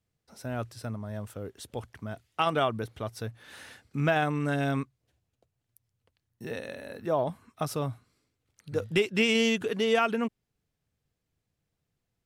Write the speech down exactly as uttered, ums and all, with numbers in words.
Sen är det alltid sen när man jämför sport med andra arbetsplatser. Men eh, ja, alltså det, det, är, det är aldrig någon